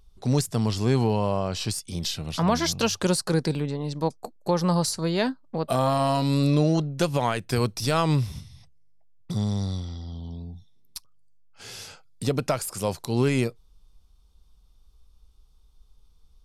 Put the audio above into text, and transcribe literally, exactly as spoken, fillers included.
Комусь це, можливо, щось інше важливо. А можеш трошки розкрити людяність, бо кожного своє? От. А, ну, давайте. От я... Я би так сказав, коли